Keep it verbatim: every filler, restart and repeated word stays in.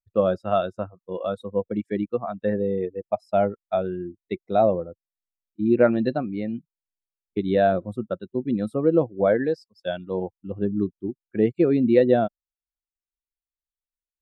todas esas, esas do- a esos dos periféricos antes de, de pasar al teclado, ¿verdad? Y realmente también quería consultarte tu opinión sobre los wireless, o sea, los, los de Bluetooth. ¿Crees que hoy en día ya